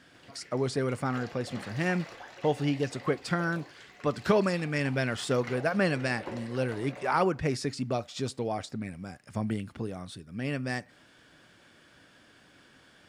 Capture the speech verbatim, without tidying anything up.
I wish they would have found a replacement for him. Hopefully he gets a quick turn. But the co-main and main event are so good. That main event, I mean, literally, I would pay sixty bucks just to watch the main event, if I'm being completely honest with you. The main event,